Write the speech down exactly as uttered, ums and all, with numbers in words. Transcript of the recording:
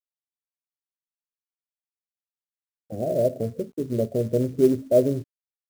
Ah, é, com certeza, né? Contando que eles fazem